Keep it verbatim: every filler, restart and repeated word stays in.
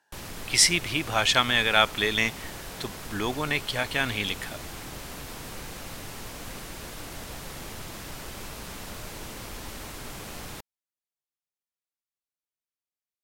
किसी भी भाषा में अगर आप ले लें तो लोगों ने क्या क्या नहीं लिखा।